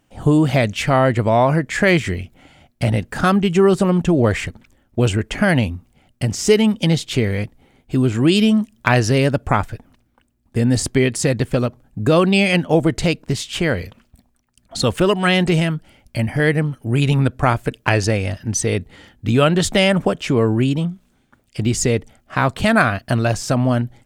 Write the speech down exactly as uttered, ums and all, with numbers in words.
who had charge of all her treasury and had come to Jerusalem to worship, was returning, and sitting in his chariot, he was reading Isaiah the prophet. Then the Spirit said to Philip, "Go near and overtake this chariot." So Philip ran to him and heard him reading the prophet Isaiah and said, "Do you understand what you are reading?" And he said, "How can I unless someone